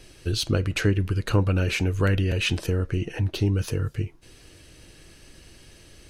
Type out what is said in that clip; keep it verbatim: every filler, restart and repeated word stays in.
may be treated with a combination of radiation therapy and chemotherapy.